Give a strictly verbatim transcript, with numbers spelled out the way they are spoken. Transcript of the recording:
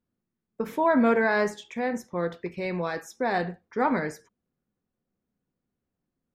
Before motorized transport became widespread, drummers